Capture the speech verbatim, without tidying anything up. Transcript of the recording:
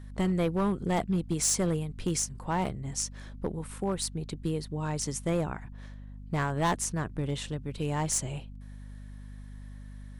Then they won't let me be silly in peace and quietness, but will force me to be as wise as they are. Now that's not British liberty, I say.